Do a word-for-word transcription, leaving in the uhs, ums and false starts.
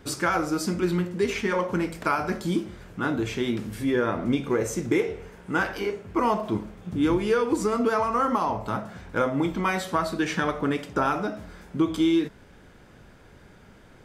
Nos casos eu simplesmente deixei ela conectada aqui, né? Deixei via micro U S B, né? E pronto, e eu ia usando ela normal, tá? Era muito mais fácil deixar ela conectada do que